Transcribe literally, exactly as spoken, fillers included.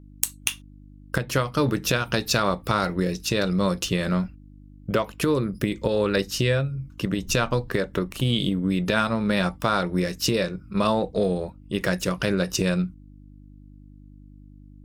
Kachoka bichaka chawa par wi achiel ma otieno. Dok chul pi ol achiel ki bichako keto ki I wi dano me apar wi achiel ma o i kachoke lachiel.